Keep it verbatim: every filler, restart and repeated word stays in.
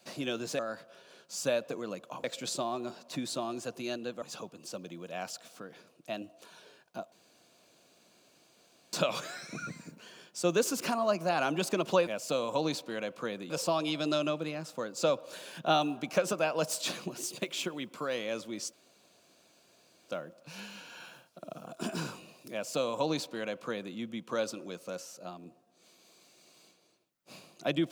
You know, this our set that we're like, oh, extra song, two songs at the end of it. I was hoping somebody would ask for, and uh, so, so this is kind of like that. I'm just going to play that. So Holy Spirit, I pray that the song, even though nobody asked for it. So um, because of that, let's let's make sure we pray as we start. Uh, yeah, so Holy Spirit, I pray that you'd be present with us. Um, I do